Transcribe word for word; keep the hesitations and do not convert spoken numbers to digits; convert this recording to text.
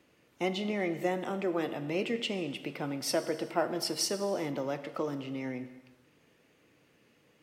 Engineering then underwent a major change, becoming separate departments of civil and electrical engineering.